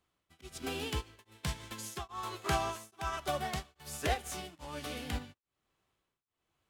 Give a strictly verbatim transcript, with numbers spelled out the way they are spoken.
Пітьмі сон проспатове в серці моїм.